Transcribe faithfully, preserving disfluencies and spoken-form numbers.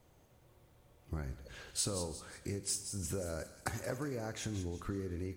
Right. So it's the every action will create an